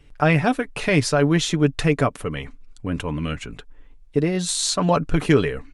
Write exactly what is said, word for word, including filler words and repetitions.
"I have a case I wish you would take up for me," went on the merchant. "It is somewhat peculiar.